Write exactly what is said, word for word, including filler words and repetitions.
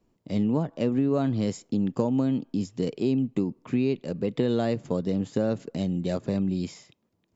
And what everyone has in common is the aim to create a better life for themselves and their families.